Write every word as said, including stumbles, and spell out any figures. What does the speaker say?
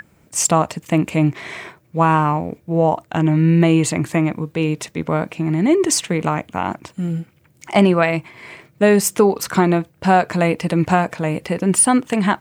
started thinking, wow, what an amazing thing it would be to be working in an industry like that. Mm. Anyway, those thoughts kind of percolated and percolated, and something happened